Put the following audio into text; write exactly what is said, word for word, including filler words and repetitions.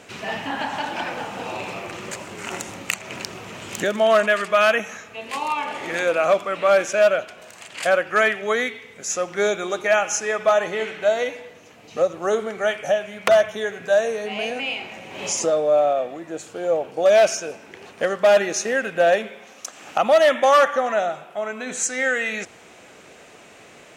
Good morning, everybody. Good morning. Good. I hope everybody's had a had a great week. It's so good to look out and see everybody here today. Brother Reuben, great to have you back here today. Amen. Amen. So uh, we just feel blessed that everybody is here today. I'm going to embark on a on a new series.